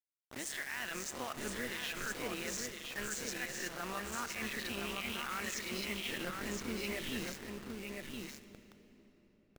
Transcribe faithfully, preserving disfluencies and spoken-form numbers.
Mister Adams thought the British were hideous, and suspected them of not entertaining any honest intention of concluding a peace.